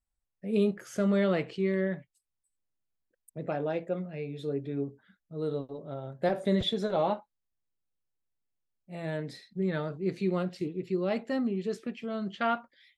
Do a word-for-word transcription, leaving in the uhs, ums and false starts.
ink somewhere like here. If I like them, I usually do a little, uh, that finishes it off. And, you know, if you want to, if you like them, you just put your own chop.